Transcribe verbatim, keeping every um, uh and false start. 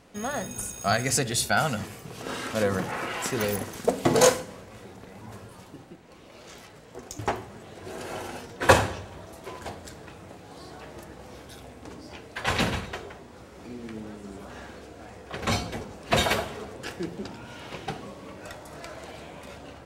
months. I guess I just found him. Whatever. See you later.